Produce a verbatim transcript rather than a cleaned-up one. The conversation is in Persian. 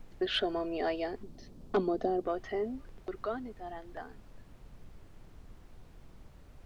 به شما می آیند، اما در باطن گرگان درنده‌اند.